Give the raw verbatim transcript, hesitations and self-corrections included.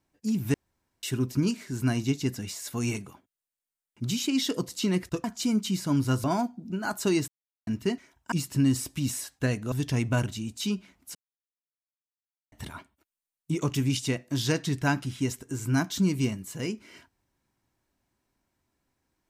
i wy wśród nich znajdziecie coś swojego. Dzisiejszy odcinek to cięci są za zło, na co jest a istny spis tego, zwyczaj bardziej ci, co metra. I oczywiście rzeczy takich jest znacznie więcej,